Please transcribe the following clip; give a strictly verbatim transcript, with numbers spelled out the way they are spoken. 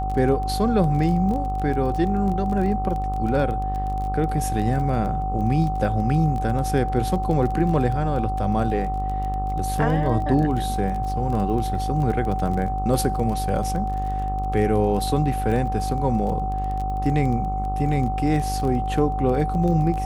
pero son los mismos, pero tienen un nombre bien particular. Creo que se le llama humitas, humintas, no sé, pero son como el primo lejano de los tamales. Son ah. unos dulces, son unos dulces, son muy ricos también. No sé cómo se hacen, pero son diferentes, son como... Tienen, tienen queso y choclo, es como un mix